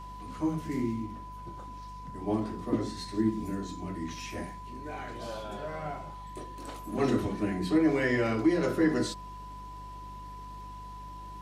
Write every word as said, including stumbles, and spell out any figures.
Coffee, you walk across the street and there's Muddy's Shack. Nice. Uh, Wonderful thing. So anyway, uh, we had a favorite